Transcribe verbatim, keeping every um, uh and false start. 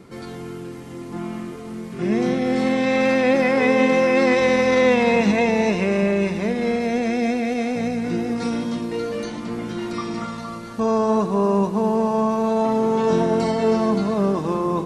हो हो हो